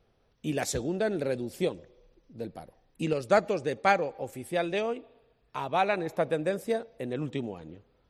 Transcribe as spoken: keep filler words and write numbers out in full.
y la segunda en reducción del paro. Y los datos de paro oficial de hoy avalan esta tendencia en el último año.